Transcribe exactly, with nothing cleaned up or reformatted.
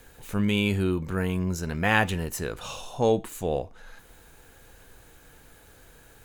for me, who brings an imaginative, hopeful,